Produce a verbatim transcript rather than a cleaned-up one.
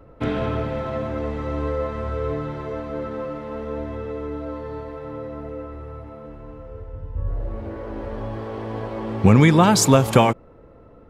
When we last left our